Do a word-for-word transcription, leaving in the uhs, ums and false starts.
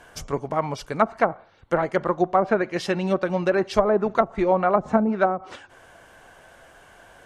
Nos preocupamos que nazca, pero hay que preocuparse de que ese niño tenga un derecho a la educación, a la sanidad,